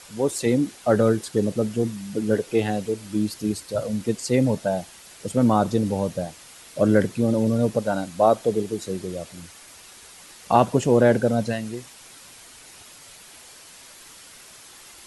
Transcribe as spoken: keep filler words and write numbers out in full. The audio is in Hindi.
वो सेम अडल्ट्स के, मतलब जो लड़के हैं जो बीस तीस उनके सेम होता है, उसमें मार्जिन बहुत है। और लड़कियों ने उन्होंने ऊपर जाना है। बात तो बिल्कुल सही कही आपने। आप कुछ और ऐड करना चाहेंगे?